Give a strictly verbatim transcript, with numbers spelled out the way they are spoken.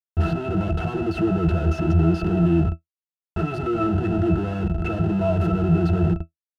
fleet of autonomous robo-taxis that's going to be cruising around, picking people up, dropping them off, and everybody's making